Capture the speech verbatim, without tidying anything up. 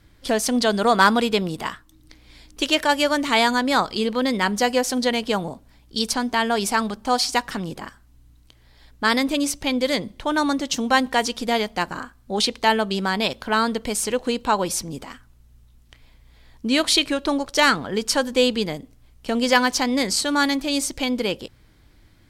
결승전으로 마무리됩니다. 티켓 가격은 다양하며 일부는 남자 결승전의 경우 이천 달러 이상부터 시작합니다. 많은 테니스 팬들은 토너먼트 중반까지 기다렸다가 오십 달러 미만의 그라운드 패스를 구입하고 있습니다. 뉴욕시 교통국장 리처드 데이비는 경기장을 찾는 수많은 테니스 팬들에게